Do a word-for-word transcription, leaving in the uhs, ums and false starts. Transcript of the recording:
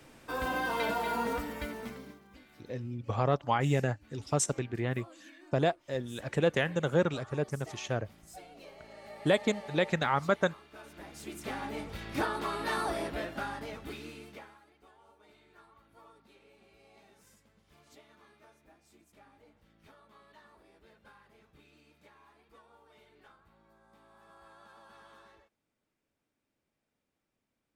البهارات معينة الخاصة بالبرياني. فلا الأكلات عندنا غير الأكلات هنا في الشارع. لكن لكن عامة